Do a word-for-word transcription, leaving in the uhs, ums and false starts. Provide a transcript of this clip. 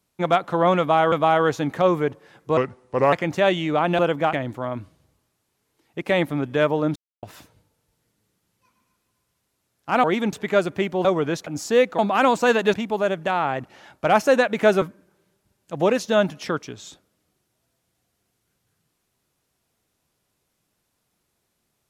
about coronavirus and COVID, but, but, but I, I can tell you, I know that it came from. It came from the devil himself. I don't, or even because of people over this and sick. Or, I don't say that just people that have died, but I say that because of, of what it's done to churches.